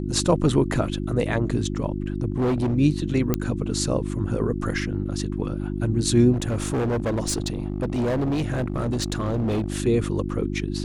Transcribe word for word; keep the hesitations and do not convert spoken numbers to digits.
The stoppers were cut and the anchors dropped. The brig immediately recovered herself from her repression, as it were, and resumed her former velocity. But the enemy had by this time made fearful approaches.